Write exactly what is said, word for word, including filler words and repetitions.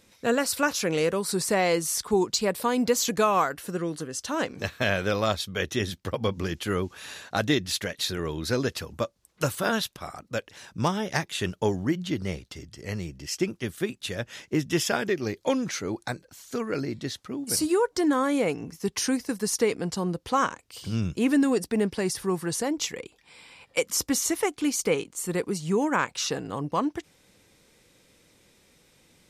Now, less flatteringly, it also says, quote, he had fine disregard for the rules of his time. The last bit is probably true. I did stretch the rules a little, but the first part, that my action originated any distinctive feature, is decidedly untrue and thoroughly disproven. So you're denying the truth of the statement on the plaque, mm. even though it's been in place for over a century. It specifically states that it was your action on one particular